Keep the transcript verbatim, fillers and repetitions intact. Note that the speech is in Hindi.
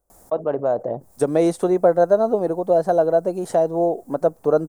बहुत बड़ी बात है। जब मैं ये स्टोरी पढ़ रहा था ना तो मेरे को तो ऐसा लग रहा था कि शायद वो मतलब तुरंत